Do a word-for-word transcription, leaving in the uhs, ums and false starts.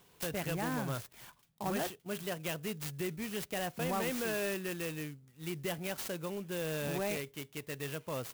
C'est un très beau moment. Moi, a... je, moi, je l'ai regardé du début jusqu'à la fin, moi même euh, le, le, le, les dernières secondes euh, ouais. qui, qui étaient déjà passées.